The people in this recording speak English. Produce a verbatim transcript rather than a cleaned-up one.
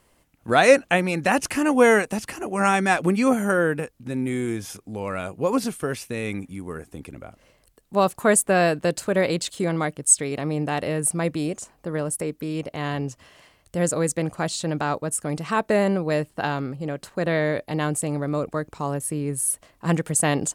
Right? I mean, that's kind of where that's kind of where I'm at. When you heard the news, Laura, what was the first thing you were thinking about? Well, of course, the the Twitter H Q on Market Street. I mean, that is my beat, the real estate beat, and there's always been question about what's going to happen with, um, you know, Twitter announcing remote work policies one hundred percent